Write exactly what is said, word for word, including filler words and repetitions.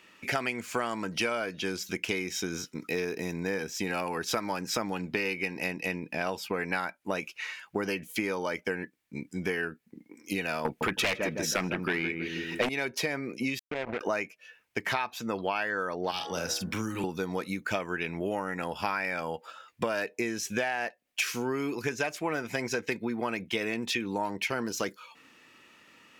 Coming from a judge, as the case is in this, you know, or someone, someone big and, and, and elsewhere, not like where they'd feel like they're, they're, you know, protected to some degree. And, you know, Tim, you said that like the cops in The Wire are a lot less brutal than what you covered in Warren, Ohio. But is that true? Because that's one of the things I think we want to get into long term is like,